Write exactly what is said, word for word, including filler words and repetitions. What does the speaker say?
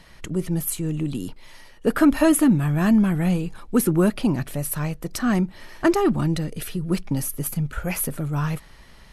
with Monsieur Lully. The composer Marin Marais was working at Versailles at the time, and I wonder if he witnessed this impressive arrival.